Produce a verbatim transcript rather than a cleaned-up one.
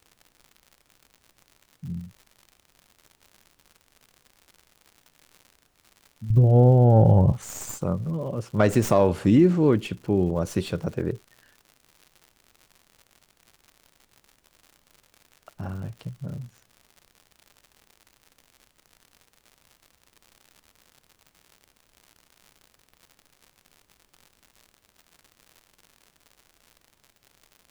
Nossa, nossa. Mas isso ao vivo ou tipo assistindo na T V? Ah, que massa.